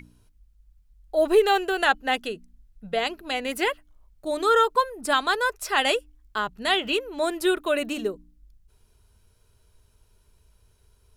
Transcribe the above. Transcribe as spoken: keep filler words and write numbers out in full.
অভিনন্দন আপনাকে, bank manager কোনওরকম জামানত ছাড়াই আপনার ঋণ মঞ্জুর করে দিল।